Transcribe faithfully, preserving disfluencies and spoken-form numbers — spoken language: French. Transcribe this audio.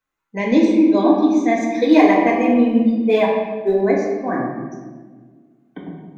L'année suivante, il s'inscrit à l'Académie militaire de West Point.